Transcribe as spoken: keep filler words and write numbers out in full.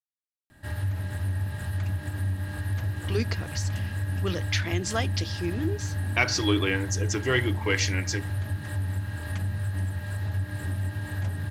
Glucose, will it translate to humans? Absolutely, and it's, it's a very good question. It's a